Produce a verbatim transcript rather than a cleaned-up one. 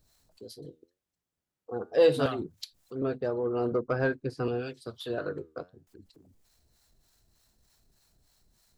जैसे हाँ, ए हाँ। सॉरी मैं क्या बोल रहा हूँ, दोपहर के समय में सबसे ज्यादा दिक्कत होती थी।